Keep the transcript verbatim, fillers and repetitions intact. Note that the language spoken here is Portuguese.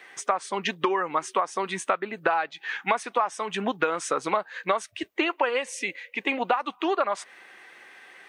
situação de dor, uma situação de instabilidade, uma situação de mudanças. Uma, nós, que tempo é esse que tem mudado tudo a nossa